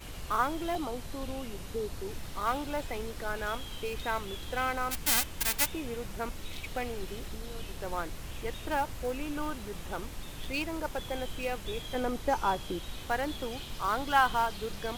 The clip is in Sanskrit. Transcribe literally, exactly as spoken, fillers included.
आङ्ग्ल-मैसूरु युद्धेषु आङ्ग्लसैनिकानां तेषां मित्राणां महति विरुद्धं क्षिपणीः नियोजितवान्, यत्र पोलिलूर् युद्धं, श्रीरङ्गपत्तनस्य वेष्टनं च आसीत्। परन्तु आङ्ग्लाः दुर्गं